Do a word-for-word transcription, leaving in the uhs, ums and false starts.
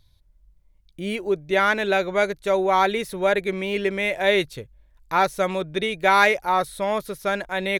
ई उद्यान लगभग चौआलिस वर्ग मीलमे अछि आ समुद्री गाय आ सोँस सन अनेको प्रजातिक पक्षी आ जानवर सभक लेल घरक रूपमे सेहो काज करैत अछि।